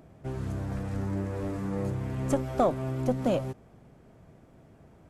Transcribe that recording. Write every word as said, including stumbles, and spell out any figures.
จะตบจะเตะ